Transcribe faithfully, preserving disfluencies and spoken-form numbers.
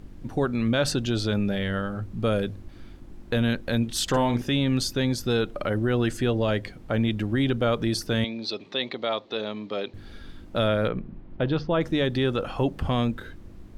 important messages in there, but and and strong themes, things that I really feel like I need to read about these things and think about them. But uh, I just like the idea that Hope Punk